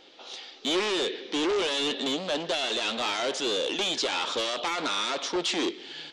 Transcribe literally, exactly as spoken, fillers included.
一日，比路人临门的两个儿子利甲和巴拿出去，